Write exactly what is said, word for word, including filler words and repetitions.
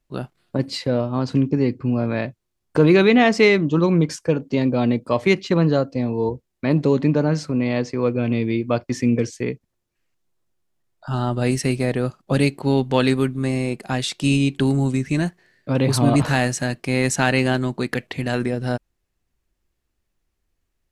होगा। अच्छा, हाँ सुन के देखूंगा मैं। कभी कभी ना ऐसे जो लोग मिक्स करते हैं गाने काफी अच्छे बन जाते हैं वो। मैंने दो तीन तरह से सुने हैं ऐसे और गाने भी बाकी सिंगर से। हाँ भाई सही कह रहे हो। और एक वो बॉलीवुड में एक आशिकी टू मूवी थी ना, अरे उसमें हाँ। भी था ऐसा कि सारे गानों को इकट्ठे डाल दिया था।